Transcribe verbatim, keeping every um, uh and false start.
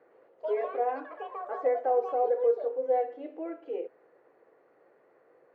Que é pra acertar o sal depois que eu puser aqui, por quê?